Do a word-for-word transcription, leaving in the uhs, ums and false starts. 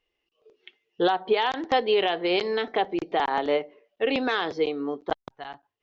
La pianta di Ravenna Capitale rimase immutata.